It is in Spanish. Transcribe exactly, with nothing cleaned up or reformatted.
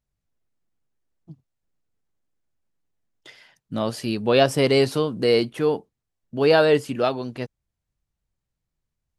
No, sí, voy a hacer eso. De hecho, voy a ver si lo hago en que